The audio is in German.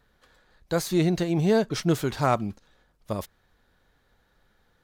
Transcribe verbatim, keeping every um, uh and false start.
dass wir hinter ihm her geschnüffelt haben, warf